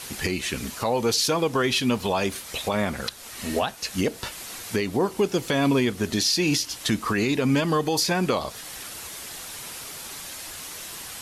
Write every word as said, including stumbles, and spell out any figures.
called a Celebration of Life planner. What? Yep. They work with the family of the deceased to create a memorable send-off.